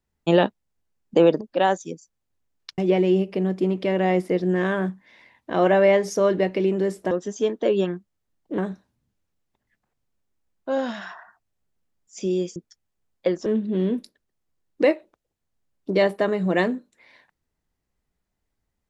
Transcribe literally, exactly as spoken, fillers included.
Daniela, de verdad, gracias. A ella le dije que no tiene que agradecer nada. Ahora vea el sol, vea qué lindo está. Todo se siente bien. Ah, Ah, sí, sí, el sol. ujú. Ve, ya está mejorando.